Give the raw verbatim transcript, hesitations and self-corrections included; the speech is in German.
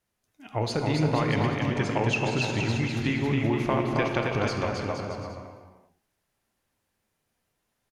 Außerdem war er Mitglied des Ausschusses für Jugendpflege und Wohlfahrt der Stadt Breslau.